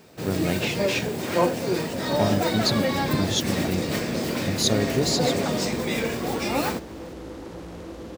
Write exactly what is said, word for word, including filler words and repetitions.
relationship on an intimate and personal level. And so this is what